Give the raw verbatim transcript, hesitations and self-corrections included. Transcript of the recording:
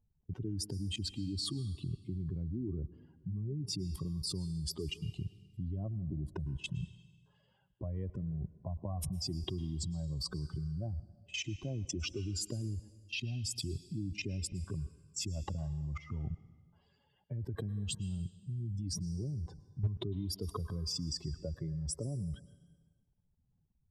Некоторые исторические рисунки или гравюры, но эти информационные источники явно были вторичными. Поэтому, попав на территорию Измайловского Кремля, считайте, что вы стали частью и участником театрального шоу. Это, конечно, не Диснейленд, но туристов как российских, так и иностранных